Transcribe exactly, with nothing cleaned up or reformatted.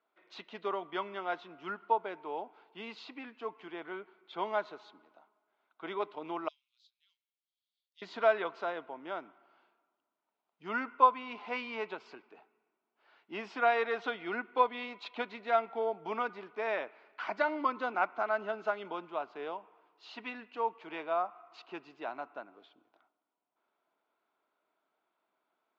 지키도록 명령하신 율법에도 이 십일조 규례를 정하셨습니다. 그리고 더 놀라운 것은요, 이스라엘 역사에 보면 율법이 해이해졌을 때, 이스라엘에서 율법이 지켜지지 않고 무너질 때 가장 먼저 나타난 현상이 뭔지 아세요? 십일조 규례가 지켜지지 않았다는 것입니다.